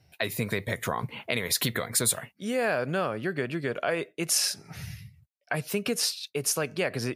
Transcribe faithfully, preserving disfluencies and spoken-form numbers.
I think they picked wrong. Anyways, keep going. So sorry. Yeah, no, you're good. You're good. I it's I think it's it's like, yeah, because